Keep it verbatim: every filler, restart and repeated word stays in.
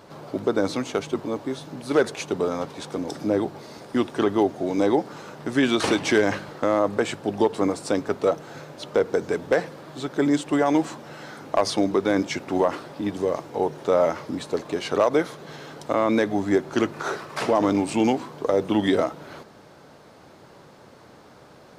Убеден съм, че ще бъде напис... Зверски ще бъде натискано от него и от кръга около него. Вижда се, че а, беше подготвена сценката с Пе Пе Де Бе за Калин Стоянов. Аз съм убеден, че това идва от а, мистер Кеш Радев. А, неговия кръг Пламен Узунов, това е другия